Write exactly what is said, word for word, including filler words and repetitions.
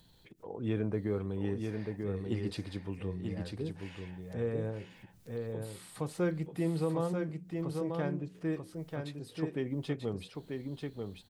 o yerinde görmeyi, o yerinde görmeyi ilgi çekici bulduğum bir ilgi çekici bulduğum bir yerde. Ee, e, Fas'a gittiğim zaman, Fas'a gittiğim Fas'ın zaman kendisi, Fas'ın kendisi çok da ilgimi çekmemiş. Çok da ilgimi çekmemişti.